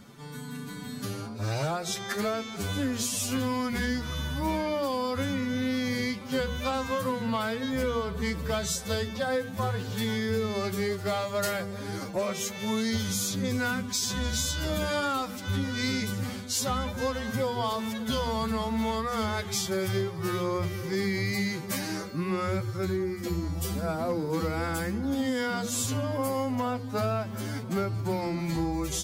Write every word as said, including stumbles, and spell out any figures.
Ας κρατήσουν οι χώροι και θα βρούμε αλλιώτικα στέκια υπαρχιώτικα βρε, ώσπου η σύναξη αυτή σαν χωριό αυτόνομο να ξεδιπλωθεί μέχρι τα ουράνια σώματα με πομπούς